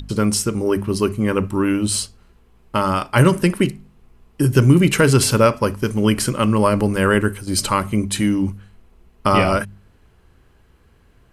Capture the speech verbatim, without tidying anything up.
Coincidence that Malik was looking at a bruise. Uh, I don't think we... The movie tries to set up like that Malik's an unreliable narrator because he's talking to... Uh, yeah.